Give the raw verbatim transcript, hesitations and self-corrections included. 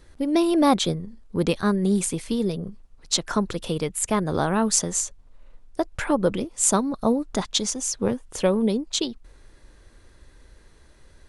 We may imagine, with the uneasy feeling which a complicated scandal arouses, that probably some old duchesses were thrown in cheap.